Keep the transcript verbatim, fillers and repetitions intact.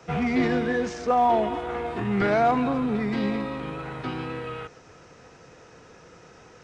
Hear this song, remember me.